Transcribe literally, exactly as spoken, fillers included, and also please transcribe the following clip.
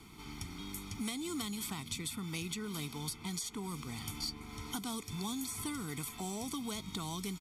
Menu manufactures for major labels and store brands. About one-third of all the wet dog and